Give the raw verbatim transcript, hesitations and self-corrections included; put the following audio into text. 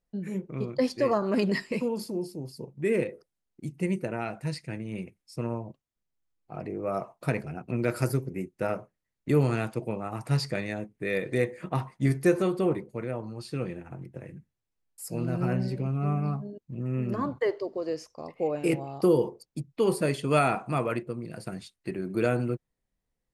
うん。行っうん。た人があで、んまりいない。そうそうそうそう。で、行ってみたら、確かに、その、あれは彼かな、うんが家族で行ったようなとこがあ確かにあって、で、あ、言ってた通り、これは面白いな、みたいな。うそんな感じかな。ーん。うん。なんてとこですか、公えっ園は。と、一等最初は、まあ割と皆さん知ってるグランド